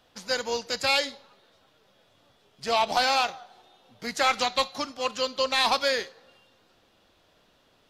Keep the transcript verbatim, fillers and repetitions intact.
বলতে চাই যে অভয়ার বিচার যতক্ষণ পর্যন্ত না হবে